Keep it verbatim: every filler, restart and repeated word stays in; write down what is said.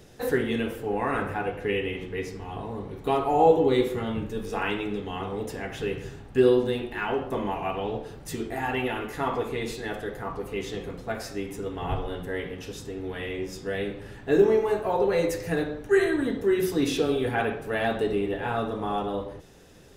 For Unit four on how to create an agent-based model, and we've gone all the way from designing the model to actually building out the model to adding on complication after complication and complexity to the model in very interesting ways, right? And then we went all the way to kind of very briefly showing you how to grab the data out of the model